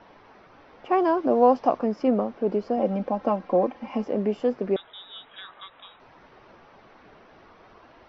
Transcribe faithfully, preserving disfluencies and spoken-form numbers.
China, the world's top consumer, producer and importer of gold, has ambitions to be